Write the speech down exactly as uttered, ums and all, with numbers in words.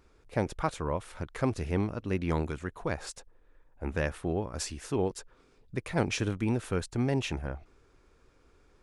Count Pateroff had come to him at Lady Ongar's request, and therefore, as he thought, the Count should have been the first to mention her.